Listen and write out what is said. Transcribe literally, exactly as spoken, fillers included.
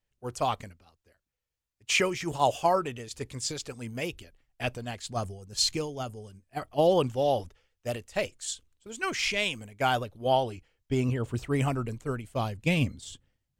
we're talking about there. It shows you how hard it is to consistently make it at the next level and the skill level and all involved that it takes. So there's no shame in a guy like Wally being here for three hundred thirty-five games.